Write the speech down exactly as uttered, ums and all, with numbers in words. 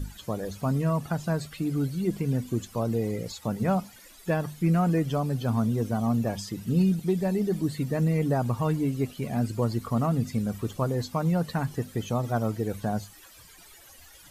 فوتبال اسپانیا پس از پیروزی تیم فوتبال اسپانیا در فینال جام جهانی زنان در سیدنی به دلیل بوسیدن لب‌های یکی از بازیکنان تیم فوتبال اسپانیا تحت فشار قرار گرفته است.